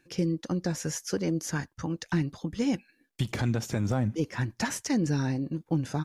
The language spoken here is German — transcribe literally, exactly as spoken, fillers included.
Kind und das ist zu dem Zeitpunkt ein Problem. Wie kann das denn sein? Wie kann das denn sein? Unver-